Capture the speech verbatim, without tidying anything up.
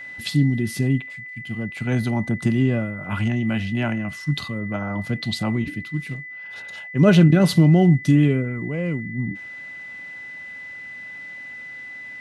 films ou des séries que tu, tu, te- tu restes devant ta télé euh, à rien imaginer, à rien foutre, euh, bah, en fait, ton cerveau, il fait tout, tu vois. Et moi, j'aime bien ce moment où t'es, euh, ouais, où